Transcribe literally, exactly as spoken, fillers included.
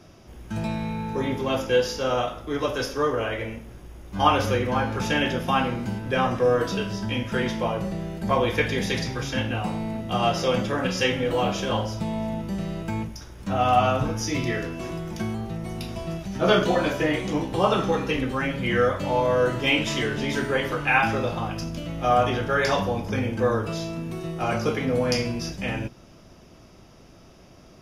where you've left this, uh, we've left this throw rag, and honestly, my percentage of finding down birds has increased by probably fifty or sixty percent now. Uh, so in turn, it saved me a lot of shells. Uh, let's see here. Another important thing, another important thing to bring here are game shears. These are great for after the hunt. Uh, these are very helpful in cleaning birds, uh, clipping the wings, and